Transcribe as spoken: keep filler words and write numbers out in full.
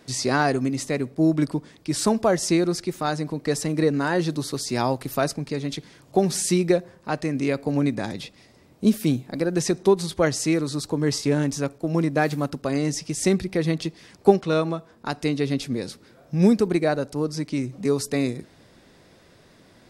Judiciário, o Ministério Público, que são parceiros que fazem com que essa engrenagem do social, que faz com que a gente consiga atender a comunidade. Enfim, agradecer a todos os parceiros, os comerciantes, a comunidade matupaense, que sempre que a gente conclama, atende a gente mesmo. Muito obrigado a todos e que Deus tenha...